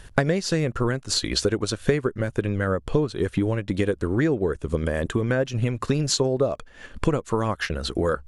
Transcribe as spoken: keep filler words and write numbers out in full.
I may say in parentheses that it was a favorite method in Mariposa if you wanted to get at the real worth of a man, to imagine him clean sold up, put up for auction as it were.